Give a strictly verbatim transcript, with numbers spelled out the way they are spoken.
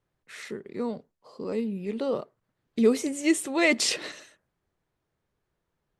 使用和娱乐，游戏机 Switch。